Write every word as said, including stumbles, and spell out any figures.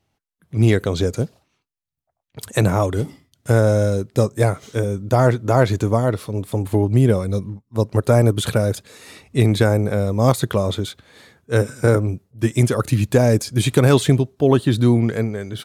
neer kan zetten en houden. Uh, dat, ja, uh, daar, daar zit de waarde van, van bijvoorbeeld Miro. En dat, wat Martijn het beschrijft in zijn uh, masterclasses. Uh, um, de interactiviteit. Dus je kan heel simpel polletjes doen. En, en dus